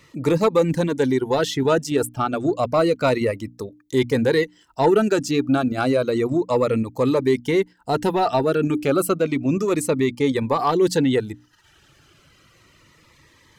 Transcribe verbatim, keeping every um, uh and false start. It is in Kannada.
ಗೃಹಬಂಧನದಲ್ಲಿರುವ ಶಿವಾಜಿಯ ಸ್ಥಾನವು ಅಪಾಯಕಾರಿಯಾಗಿತ್ತು, ಏಕೆಂದರೆ ಔರಂಗಜೇಬ್ನ ನ್ಯಾಯಾಲಯವು ಅವರನ್ನು ಕೊಲ್ಲಬೇಕೇ ಅಥವಾ ಅವರನ್ನು ಕೆಲಸದಲ್ಲಿ ಮುಂದುವರಿಸಬೇಕೇ ಎಂಬ ಆಲೋಚನೆಯಲ್ಲಿತ್ತು.